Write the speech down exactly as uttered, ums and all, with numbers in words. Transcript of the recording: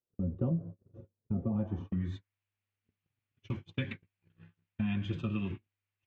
kind of done, uh, but I just use a chopstick and just a little